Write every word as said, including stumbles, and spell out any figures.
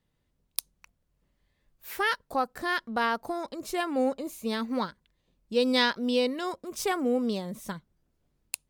Fa kɔka baako nkyɛmu nsia ho a, yenya mmienu nkyɛmu mmiɛnsa.